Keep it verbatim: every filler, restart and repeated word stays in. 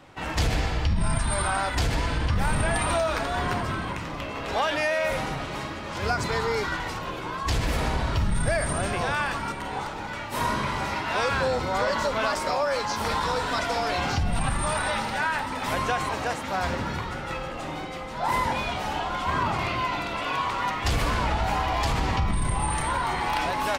Yeah, very good. Morning. Relax, baby. Here. Yan. Going to, going to past orange. You're going past orange. Adjust, adjust, pare. Adjust.